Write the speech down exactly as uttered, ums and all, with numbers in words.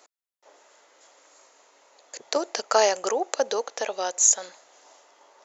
кто такая группа доктор ватсон